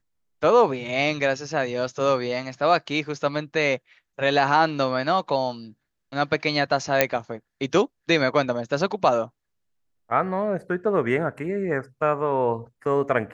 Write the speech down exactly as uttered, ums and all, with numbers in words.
Todo bien, gracias a Dios, todo bien. Estaba aquí justamente relajándome, ¿no? Con una pequeña taza de café. ¿Y tú? Dime, cuéntame, ¿estás ocupado? Ah, no, estoy todo bien aquí. He estado todo tranquilo.